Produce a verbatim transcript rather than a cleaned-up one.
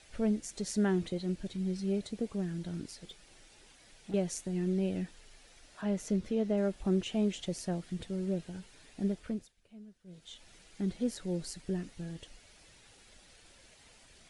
Prince dismounted and, putting his ear to the ground, answered, "Yes, they are near." Hyacinthia thereupon changed herself into a river, and the prince became a bridge, and his horse a blackbird.